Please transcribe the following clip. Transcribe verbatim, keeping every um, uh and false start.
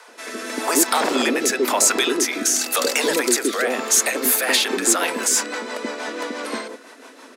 With unlimited possibilities for innovative brands and fashion designers.